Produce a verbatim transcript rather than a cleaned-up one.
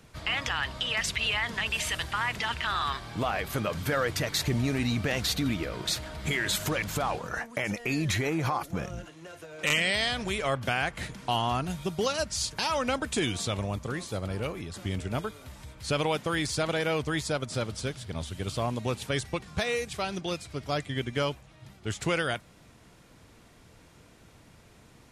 And on E S P N nine seventy-five dot com. Live from the Veritex Community Bank Studios, here's Fred Faour and A J Hoffman. And we are back on the Blitz. Hour number two, seven one three, seven eight zero, E S P N's your number. seven one three, seven eight zero, three seven seven six. You can also get us on the Blitz Facebook page. Find the Blitz, click like, you're good to go. There's Twitter at